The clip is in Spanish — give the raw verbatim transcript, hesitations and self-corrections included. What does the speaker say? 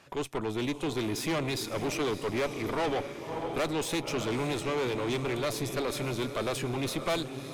por los delitos de lesiones, abuso de autoridad y robo, tras los hechos del lunes nueve de noviembre en las instalaciones del Palacio Municipal.